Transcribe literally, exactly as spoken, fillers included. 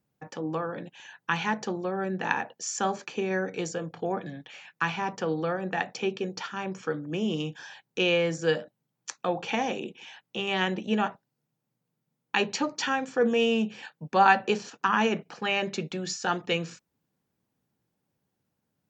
to learn. I had to learn that self-care is important. I had to learn that taking time for me is okay. And, you know, I took time for me, but if I had planned to do something